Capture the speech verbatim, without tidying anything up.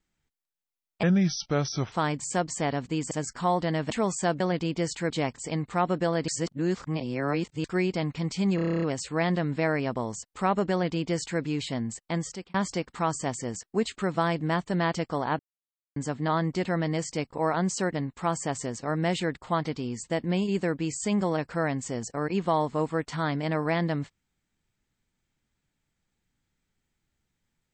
Any specified subset of these is called an eventual subability district in probability discrete and continuous random variables, probability distributions, and stochastic processes, which provide mathematical abstractions of non-deterministic or uncertain processes or measured quantities that may either be single occurrences or evolve over time in a random